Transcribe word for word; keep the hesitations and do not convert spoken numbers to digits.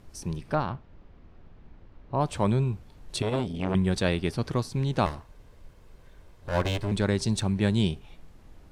습니까? 아, 저는 제 이웃 여자에게서 들었습니다. 어리둥절해진 전변이